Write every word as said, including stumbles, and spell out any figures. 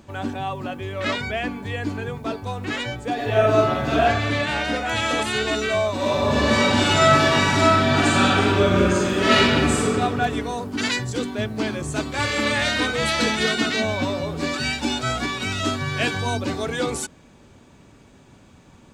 Una jaula de oro pendiente de un balcón se ha llevado llorando su dolor. Ha salido el señor, su jaula llegó. Si usted puede sacarme, con usted yo me voy. El pobre gorrión